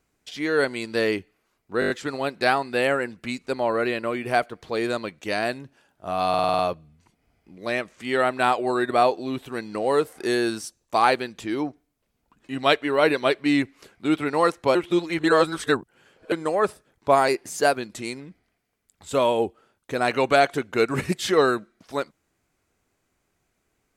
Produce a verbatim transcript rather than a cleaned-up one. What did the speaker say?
year, I mean, they Richmond went down there and beat them already. I know you'd have to play them again. Uh, Lamphere, I'm not worried about. Lutheran North is five and two. You might be right. It might be Lutheran North, but North by seventeen. So can I go back to Goodrich or Flint?